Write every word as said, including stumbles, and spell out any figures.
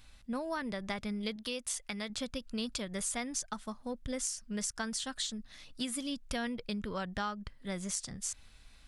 No wonder that in Lydgate's energetic nature, the sense of a hopeless misconstruction easily turned into a dogged resistance.